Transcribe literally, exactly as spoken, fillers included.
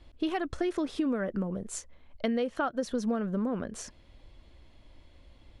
He had a playful humor at moments, and they thought this was one of the moments.